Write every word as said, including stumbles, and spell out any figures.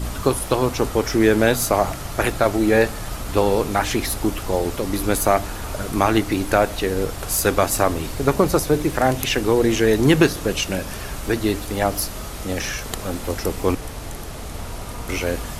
Všetko z toho, čo počujeme, sa pretavuje do našich skutkov. To by sme sa mali pýtať seba samých. Dokonca svätý František hovorí, že je nebezpečné vedieť viac, než len to, čo koná. Že